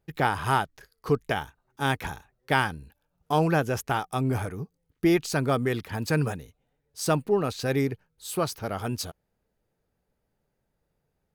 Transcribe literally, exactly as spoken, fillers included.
का हात, खुट्टा, आँखा, कान, औँला जस्ता अङ्गहरू पेटसँग मेल खान्छन् भने सम्पूर्ण शरीर स्वस्थ रहन्छ।